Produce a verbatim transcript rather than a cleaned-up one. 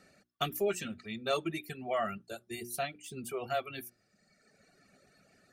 Unfortunately, nobody can warrant that the sanctions will have an effect.